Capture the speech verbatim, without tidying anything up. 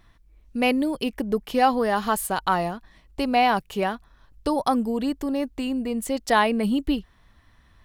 ਮੈਨੂੰ ਇੱਕ ਦੁਖਿਆ ਹੋਇਆ ਹਾਸਾ ਆਇਆ ਤੇ ਮੈਂ ਆਖਿਆ, ਤੋ ਅੰਗੂਰੀ ਤੂਨੇ ਤੀਨ ਦਿਨ ਸੇ ਚਾਏ ਨਹੀਂ ਪੀ ?”.